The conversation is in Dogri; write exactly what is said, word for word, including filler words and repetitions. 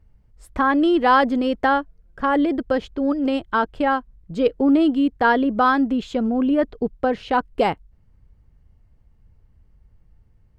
स्थानी राजनेता खालिद पश्तून ने आखेआ जे उ'नें गी तालिबान दी शमूलियत उप्पर शक्क ऐ।